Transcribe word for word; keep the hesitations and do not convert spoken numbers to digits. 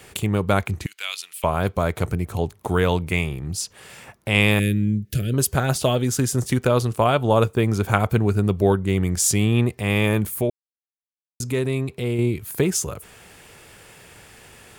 Came out back in two thousand five by a company called Grail Games. And time has passed, obviously, since two thousand five. A lot of things have happened within the board gaming scene, and Four is getting a facelift.